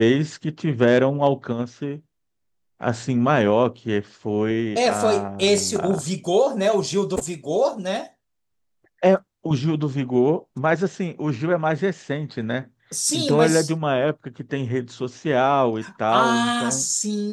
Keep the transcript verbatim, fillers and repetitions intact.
Eis que tiveram um alcance assim maior, que foi É, foi a, esse o a- Vigor, né? O Gil do Vigor, né? é o Gil do Vigor, mas assim, o Gil é mais recente, né? Sim, Então ele é de mas uma época que tem rede social e tal, ah, então sim,